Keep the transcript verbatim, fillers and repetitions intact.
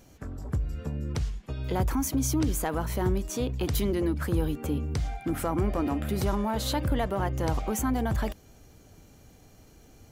La transmission du savoir-faire métier est une de nos priorités. Nous formons pendant plusieurs mois chaque collaborateur au sein de notre activité.